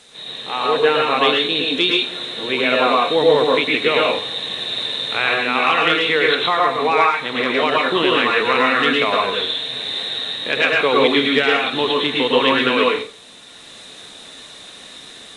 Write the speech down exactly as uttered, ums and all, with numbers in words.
Uh, we're down about eighteen feet, and we got about four more feet to go. And uh, underneath here is carbon black, and we have water cooling lines that run underneath all this. At HEPCO, we do jobs most people don't even know